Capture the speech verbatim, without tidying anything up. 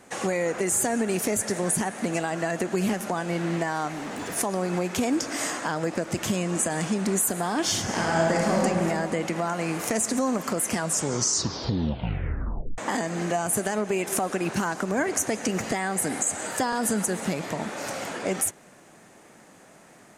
where there's so many festivals happening, and I know that we have one in um, the following weekend. Uh, we've got the Cairns uh, Hindu Samaj. Uh, they're holding uh, their Diwali festival, and of course council support. And uh, so that'll be at Fogarty Park, and we're expecting thousands, thousands of people. It's